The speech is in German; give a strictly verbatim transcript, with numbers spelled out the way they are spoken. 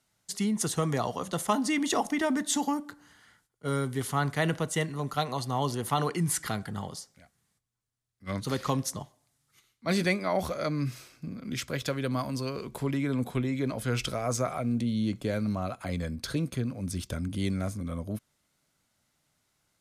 das hören wir auch öfter, fahren Sie mich auch wieder mit zurück. Äh, wir fahren keine Patienten vom Krankenhaus nach Hause, wir fahren nur ins Krankenhaus. Ja. Ja. Soweit kommt es noch. Manche denken auch, ähm, ich spreche da wieder mal unsere Kolleginnen und Kollegen auf der Straße an, die gerne mal einen trinken und sich dann gehen lassen und dann rufen